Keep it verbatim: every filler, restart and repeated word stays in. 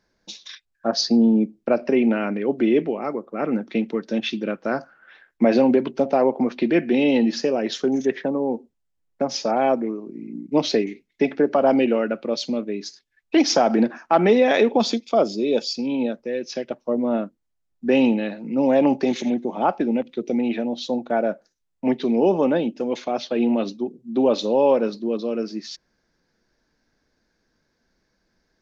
assim, para treinar, né? Eu bebo água, claro, né? Porque é importante hidratar, mas eu não bebo tanta água como eu fiquei bebendo, e sei lá, isso foi me deixando cansado, e não sei, tem que preparar melhor da próxima vez. Quem sabe, né? A meia eu consigo fazer, assim, até de certa forma, bem, né? Não é num tempo muito rápido, né? Porque eu também já não sou um cara muito novo, né? Então eu faço aí umas du- duas horas, duas horas e